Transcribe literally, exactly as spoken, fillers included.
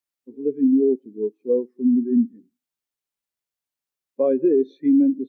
of living water will flow from within him. By this he meant the